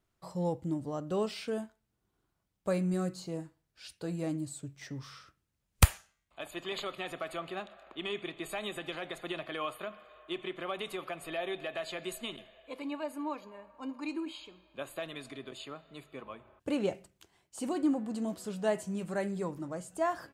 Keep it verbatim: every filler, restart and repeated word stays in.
Хлопну в ладоши, поймете, что я несу чушь. От светлейшего князя Потемкина имею предписание задержать господина Калиостро и припроводить его в канцелярию для дачи объяснений. Это невозможно, он в грядущем. Достанем из грядущего, не впервой. Привет! Сегодня мы будем обсуждать не вранье в новостях,